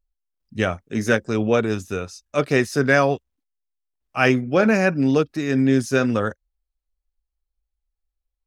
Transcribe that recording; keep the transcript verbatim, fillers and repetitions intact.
Yeah, exactly. What is this? Okay, so now I went ahead and looked in New Zenler.